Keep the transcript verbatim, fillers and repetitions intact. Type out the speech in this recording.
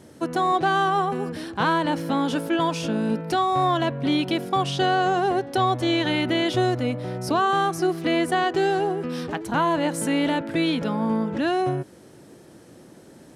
En bas, à la fin je flanche, tant l'applique est franche, tant tirer des jeux, des soirs soufflés à deux, à traverser la pluie dans le